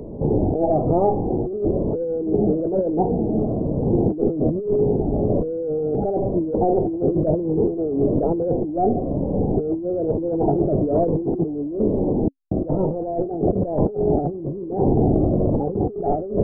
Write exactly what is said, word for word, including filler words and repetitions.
وأخاف من لما طلب في هذا الدهلين لعمل الصيام ويجب أن نحرك في هذه الوجود وهذا إلى أن تبقى هذه الهيمة هذه العريض